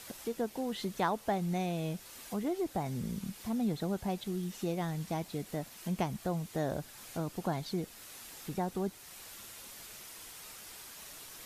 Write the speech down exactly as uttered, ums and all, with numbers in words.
这个故事脚本呢，我觉得日本他们有时候会拍出一些让人家觉得很感动的，呃，不管是比较多